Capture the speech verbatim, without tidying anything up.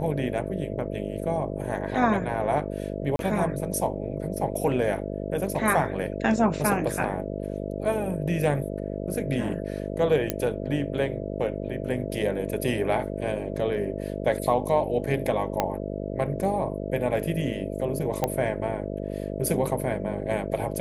คงดีนะผู้หญิงแบบอย่างนี้ก็หาหาค่มานานแล้วมีวัฒนธรรมทั้ะงสองทั้งสองคนเลยอะและทั้งสองค่ะฝั่งเลยทั้งสองผสฝั่งค่ะมผสานเออดีจังรู้สึกดีค่ะก็เลยจะรีบเร่งเปิดรีบเร่งเกียร์เลยจะจีบละเออก็เลยแต่เขาก็โอเพนกับเราก่อนมันก็เป็นอะไรที่ดีก็รู้สึกว่าเขาแฟร์มากรู้สึกว่าเขาแฟร์มากอ่าประทับใจ